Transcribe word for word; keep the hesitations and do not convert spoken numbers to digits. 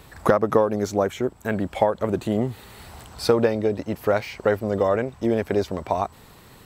grab a Gardening is Life shirt and be part of the team. So dang good to eat fresh right from the garden, even if it is from a pot.